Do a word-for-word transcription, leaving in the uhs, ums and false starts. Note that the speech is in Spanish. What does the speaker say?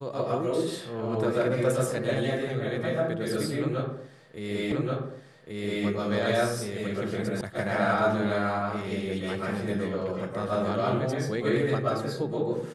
approach o de diferentes canales de marketing, pero decirlo, eh, eh, cuando veas, eh, por ejemplo, las carátulas, eh, imágenes de los resultados anuales, puede que te espantes un poco,